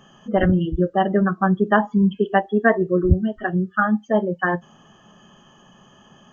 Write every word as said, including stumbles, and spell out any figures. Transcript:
intermedio perde una quantità significativa di volume tra l'infanzia e l'età